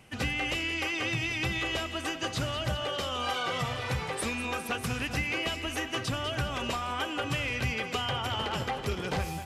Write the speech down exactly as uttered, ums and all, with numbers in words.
ससुर जी अब जिद छोड़ो, मान मेरी बात, दुल्हन